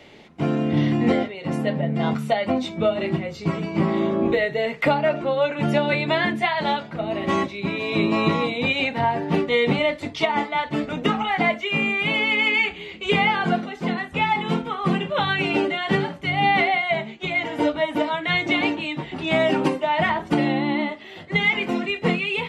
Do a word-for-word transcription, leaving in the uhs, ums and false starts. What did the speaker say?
نمیرسه به نقصد هیچ بار کجی، بده کار پر توی من طلب کار نجیب، حرف نمیره تو کلت رو دور نجی، یه آب خوش از گلومون پایین نرفته، یه روزو بذار نجنگیم یه روز درفته، نمیتونی پی یه